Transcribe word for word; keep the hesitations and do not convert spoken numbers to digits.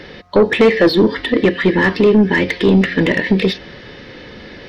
Oakley versuchte, ihr Privatleben weitgehend von der Öffentlichkeit